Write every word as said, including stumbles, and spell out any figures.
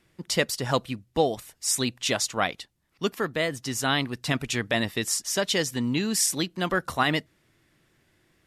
Tips to help you both sleep just right. Look for beds designed with temperature benefits, such as the new Sleep Number Climate